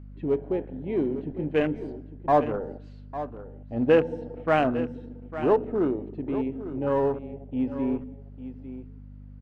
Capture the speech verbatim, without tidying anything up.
to equip you to convince others. And this, friends, will prove to be no easy